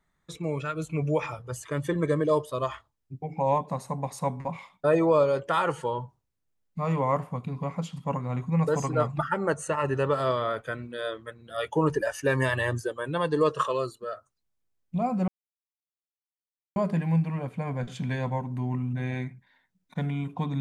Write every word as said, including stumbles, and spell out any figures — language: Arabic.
اسمه مش عارف اسمه بوحة، بس كان فيلم جميل قوي بصراحة. بوحة، اه بتاع صبح صبح. ايوه انت عارفه اه. ايوه عارفه اكيد، ما حدش اتفرج عليه، كلنا بس اتفرجنا لا، عليه. محمد سعد ده بقى كان من أيقونة الأفلام يعني أيام زمان، إنما دلوقتي خلاص بقى. لا دلوقتي اليومين دول الافلام ما بقتش اللي هي برضه اللي كان الكود